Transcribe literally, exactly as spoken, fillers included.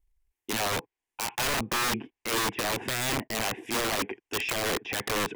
you know, I'm a big A H L fan, and I feel like the Charlotte Checkers